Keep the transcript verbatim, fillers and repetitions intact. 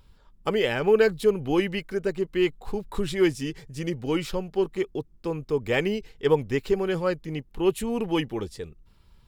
আমি এমন একজন বই বিক্রেতাকে পেয়ে খুব খুশি হয়েছি যিনি বই সম্পর্কে অত্যন্ত জ্ঞানী এবং দেখে মনে হয় তিনি প্রচুর বই পড়েছেন।